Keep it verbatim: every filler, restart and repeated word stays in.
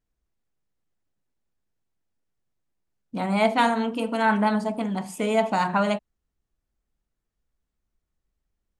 يعني هي فعلا ممكن يكون عندها مشاكل نفسية، فحاول.